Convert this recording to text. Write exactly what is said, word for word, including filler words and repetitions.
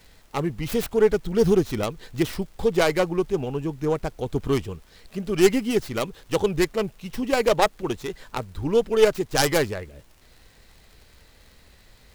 আমি বিশেষ করে এটা তুলে ধরেছিলাম যে সূক্ষ্ম জায়গাগুলোতে মনোযোগ দেওয়াটা কত প্রয়োজন, কিন্তু রেগে গিয়েছিলাম যখন দেখলাম কিছু জায়গা বাদ পড়েছে আর ধুলো পড়ে আছে জায়গায় জায়গায়।